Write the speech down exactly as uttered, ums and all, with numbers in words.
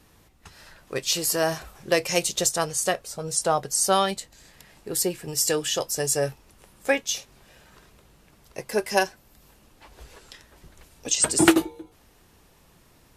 which is uh, located just down the steps on the starboard side. You'll see from the still shots there's a fridge, a cooker, which is just